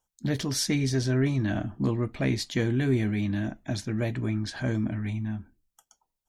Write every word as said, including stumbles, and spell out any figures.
Little Caesars Arena will replace Joe Louis Arena as the Red Wings' home arena.